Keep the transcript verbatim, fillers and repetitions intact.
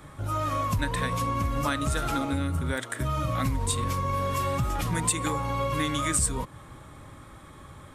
नाथाय मानि जाहोनाव नों आंखौ गारखो आं मिथिया मिथिगौ नोंनि गोसोआव